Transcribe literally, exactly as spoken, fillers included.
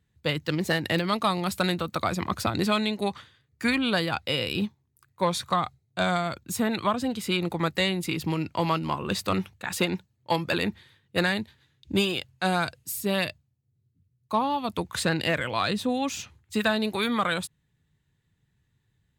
peittämiseen enemmän kangasta, niin totta kai se maksaa. Niin se on niin kuin kyllä ja ei, koska ö, sen varsinkin siinä, kun mä tein siis mun oman malliston käsin, ompelin ja näin, niin ö, se kaavoituksen erilaisuus, sitä ei niin kuin ymmärrä, jos